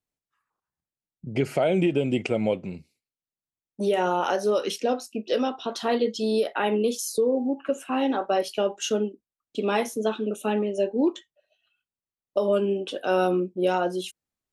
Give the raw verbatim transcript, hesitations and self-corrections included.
Gefallen dir denn die Klamotten? Ja, also ich glaube, es gibt immer paar Teile, die einem nicht so gut gefallen, aber ich glaube schon, die meisten Sachen gefallen mir sehr gut. Und ähm, ja, also ich